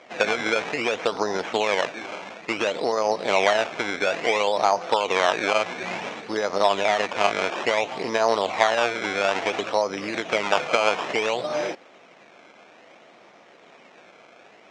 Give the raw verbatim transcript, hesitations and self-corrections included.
So I see you guys start bringing this oil up. We've got oil in Alaska, we've got oil out farther out west. We have it on the outer continental shelf. And now in Ohio, we've got what they call the Utica Marcellus Shale.